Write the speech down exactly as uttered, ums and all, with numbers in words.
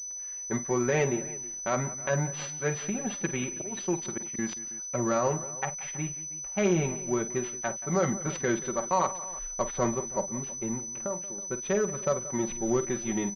Mfuleni, um, and there seems to be all sorts of issues around actually paying workers at the moment. This goes to the heart of some of the problems in councils. The chair of the South African Municipal Workers Union